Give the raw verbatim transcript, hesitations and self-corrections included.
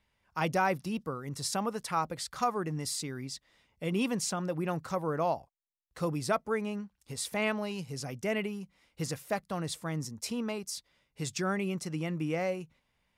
I dive deeper into some of the topics covered in this series, and even some that we don't cover at all. Kobe's upbringing, his family, his identity, his effect on his friends and teammates, his journey into the N B A.